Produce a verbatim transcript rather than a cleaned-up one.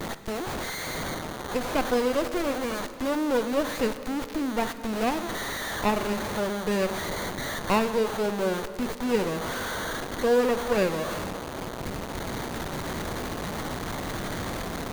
Esta poderosa revelación me dio Jesús sin vacilar a responder algo como, si quiero, todo lo puedo.